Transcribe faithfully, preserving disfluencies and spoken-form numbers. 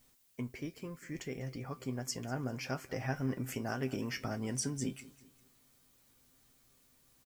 In Peking führte er die Hockeynationalmannschaft der Herren im Finale gegen Spanien zum Sieg.